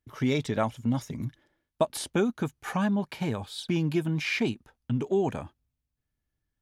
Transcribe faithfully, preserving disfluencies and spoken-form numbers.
created out of nothing, but spoke of primal chaos being given shape and order.